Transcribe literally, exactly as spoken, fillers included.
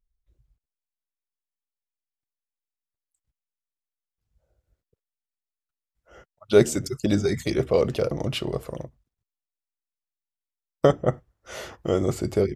On dirait que c'est toi qui les as écrits, les paroles carrément de Chihuahua. Ouais, non, c'est terrible.